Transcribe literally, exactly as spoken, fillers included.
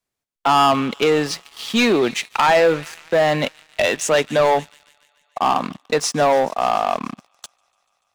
um, is huge. I've been, it's like no, um, it's no, um,